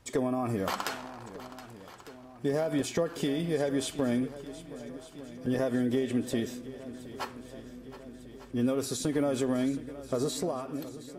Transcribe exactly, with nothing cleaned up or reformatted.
What's going on here? You have your strut key, you have your spring, and you have your engagement teeth. You notice the synchronizer ring has a slot in it.